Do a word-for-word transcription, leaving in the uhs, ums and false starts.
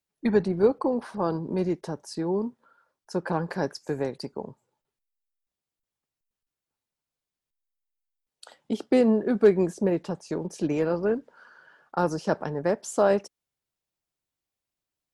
Über die Wirkung von Meditation zur Krankheitsbewältigung. Ich bin übrigens Meditationslehrerin, also ich habe eine Website